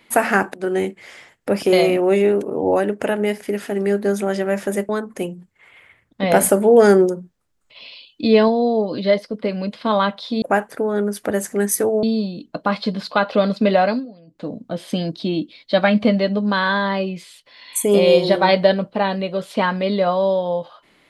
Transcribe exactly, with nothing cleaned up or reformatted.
Passa rápido, né? Porque É, hoje eu olho pra minha filha e falei, meu Deus, ela já vai fazer quanto tempo? E é. passa voando. E eu já escutei muito falar que Quatro anos, parece que nasceu. a partir dos quatro anos melhora muito. Assim, que já vai entendendo mais, é, já vai Sim, dando para negociar melhor.